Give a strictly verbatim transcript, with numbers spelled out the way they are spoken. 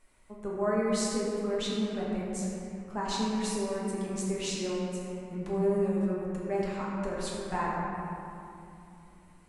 The warriors stood flourishing their weapons, clashing their swords against their shields, and boiling over with the red-hot thirst for battle.